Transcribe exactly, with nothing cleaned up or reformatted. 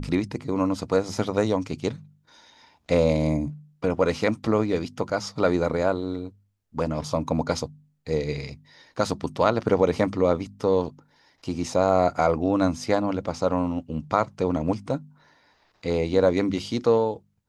escribiste, que uno no se puede deshacer de ellos aunque quiera. Eh, pero, por ejemplo, yo he visto casos en la vida real, bueno, son como casos, eh, casos puntuales, pero, por ejemplo, has visto que quizá a algún anciano le pasaron un parte, una multa, eh, y era bien viejito,